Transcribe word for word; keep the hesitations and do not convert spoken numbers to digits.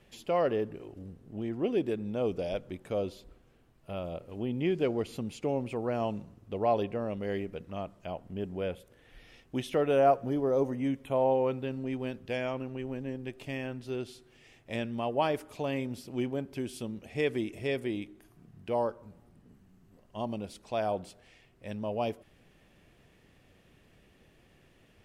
Started, we really didn't know that because uh, we knew there were some storms around the Raleigh-Durham area, but not out Midwest. We started out, we were over Utah, and then we went down and we went into Kansas. And my wife claims we went through some heavy, heavy, dark, ominous clouds. And my wife